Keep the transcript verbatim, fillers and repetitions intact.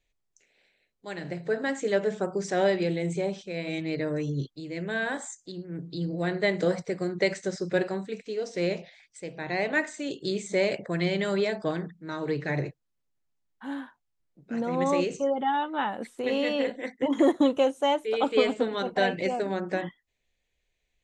Bueno, después Maxi López fue acusado de violencia de género y, y demás, y, y Wanda en todo este contexto súper conflictivo se separa de Maxi y se pone de novia con Mauro Icardi. ¡Ah! ¿Hasta ahí me No, qué seguís? drama. Sí. ¿Qué es esto? Sí, sí, es un montón, es un Cualquier. montón.